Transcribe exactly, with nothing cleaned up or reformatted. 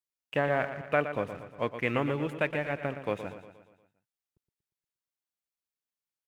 que haga tal cosa o que no me gusta que haga tal cosa.